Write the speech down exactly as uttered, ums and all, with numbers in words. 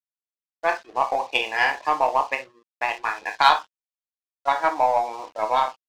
ก็ถือว่าโอเคนะถ้ามองว่าเป็นแบรนด์ใหม่นะครับก็ถ้ามองแบบว่า